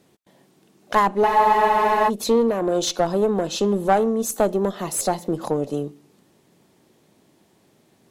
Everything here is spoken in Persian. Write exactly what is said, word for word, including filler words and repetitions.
قبلا ویترین نمایشگاه‌های ماشین وای میستادیم و حسرت میخوردیم.